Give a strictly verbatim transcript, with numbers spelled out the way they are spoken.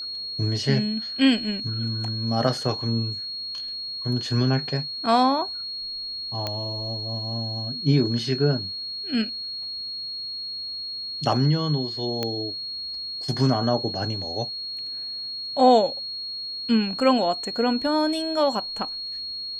음식? 음, 응, 응. 음, 알았어. 그럼, 그럼 질문할게. 어? 어, 이 음식은 응. 남녀노소 구분 안 하고 많이 먹어? 어, 음, 그런 것 같아. 그런 편인 것 같아.